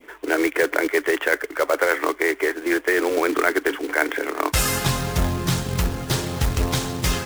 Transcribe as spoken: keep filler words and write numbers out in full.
una mica tanqueteja cap atrás, no? Que, que és dir-te en un moment donat que tens un càncer, no?